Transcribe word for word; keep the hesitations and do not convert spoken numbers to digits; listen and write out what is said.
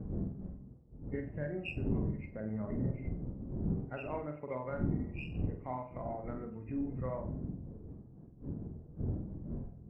بهترین ستایش و نیایش از آن خداوندی که کاخ عالم وجود را